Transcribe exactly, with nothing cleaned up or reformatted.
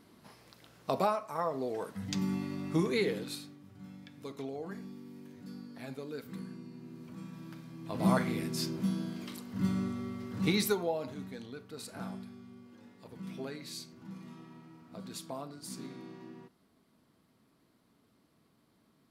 about our Lord, who is the glory and the lifter of our heads. He's the one who can lift us out of a place of despondency,